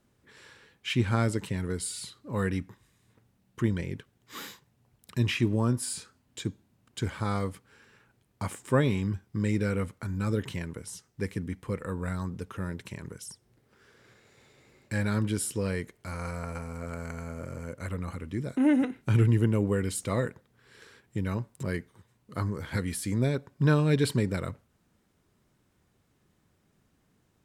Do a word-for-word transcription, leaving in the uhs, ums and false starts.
She has a canvas already pre-made, and she wants to to have a frame made out of another canvas that could be put around the current canvas. And I'm just like, uh, I don't know how to do that. Mm-hmm. I don't even know where to start. You know, like, um, have you seen that? No, I just made that up.